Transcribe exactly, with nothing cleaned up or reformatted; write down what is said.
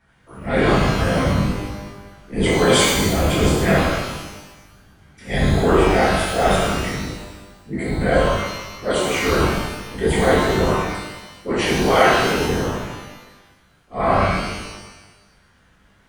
right? And it's risky, not just them. And of course, that's faster we can, we can bet, rest assured, it gets right to work, which is why I feel here. Um,